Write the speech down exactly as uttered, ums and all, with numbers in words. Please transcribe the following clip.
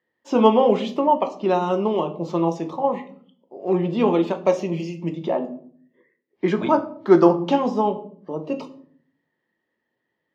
Ce moment où justement, parce qu'il a un nom à consonance étrange, on lui dit on va lui faire passer une visite médicale. Et je oui. crois que dans quinze ans, il faudra peut-être